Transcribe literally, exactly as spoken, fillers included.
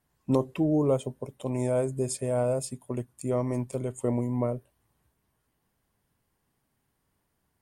No tuvo las oportunidades deseadas y colectivamente le fue muy mal.